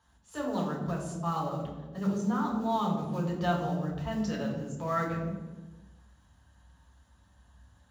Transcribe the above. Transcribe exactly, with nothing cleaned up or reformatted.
Similar requests followed, and it was not long before the devil repented of his bargain.